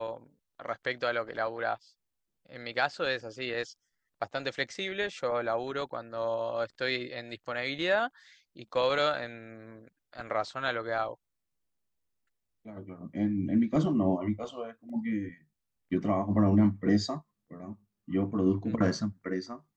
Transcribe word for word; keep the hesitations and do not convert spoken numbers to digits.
respecto a lo que laburás. En mi caso es así, es bastante flexible. Yo laburo cuando estoy en disponibilidad y cobro en, en razón a lo que hago. Claro, claro. En, en mi caso no, en mi caso es como que yo trabajo para una empresa, ¿verdad? Yo produzco para Ujú. esa empresa